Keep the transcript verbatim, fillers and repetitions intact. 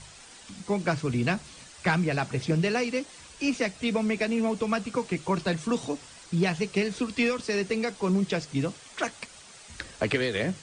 con gasolina, cambia la presión del aire y se activa un mecanismo automático que corta el flujo y hace que el surtidor se detenga con un chasquido. ¡Clac! Hay que ver, ¿eh?